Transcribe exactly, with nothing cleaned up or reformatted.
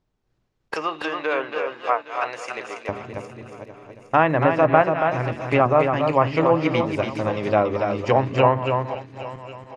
Kızıl düğünde öldü. Annesiyle birlikte. Aynen mesela ben hani biraz daha sanki başrol o gibiydi zaten hani biraz biraz. John John John.